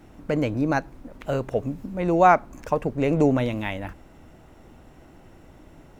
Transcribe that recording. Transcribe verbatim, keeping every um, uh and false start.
เป็นอย่างนี้มาเออผมไม่รู้ว่าเขาถูกเลี้ยงดูมายังไงนะ